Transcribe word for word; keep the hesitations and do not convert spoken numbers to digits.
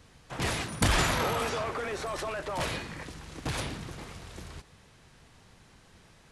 Drone de reconnaissance en attente.